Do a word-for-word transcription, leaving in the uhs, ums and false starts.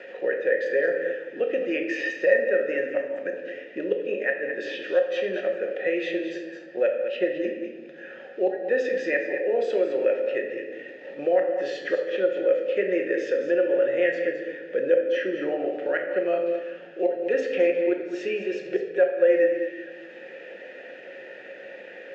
cortex there. Look at the extent of the involvement. You're looking at the destruction of the patient's left kidney. Or this example, also in the left kidney, marked destruction of the left kidney. There's some minimal enhancements, but no true normal parenchyma. Or in this case, we see this big dilated